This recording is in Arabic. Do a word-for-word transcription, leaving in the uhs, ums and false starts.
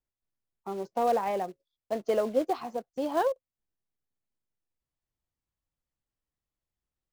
على مستوى العالم. فأنتِ لو جيتِ حسبتيها